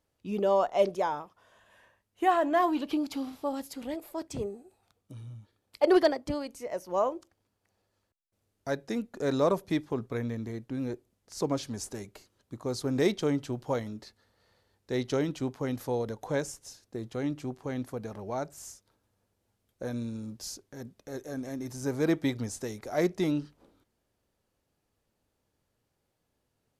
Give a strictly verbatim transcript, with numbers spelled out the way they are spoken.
you know, and yeah, yeah. Now we're looking to forward to rank fourteen, mm-hmm. and we're gonna do it as well. I think a lot of people, Brendan, they're doing a, so much mistake because when they join Two Point, they join Two Point for the quest, they join Two Point for the rewards, and and and, and it is a very big mistake. I think